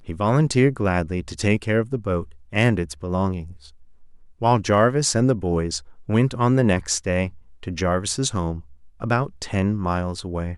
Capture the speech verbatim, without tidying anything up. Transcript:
He volunteered gladly to take care of the boat and its belongings. While Jarvis and the boys went on the next day to Jarvis's home, about ten miles away.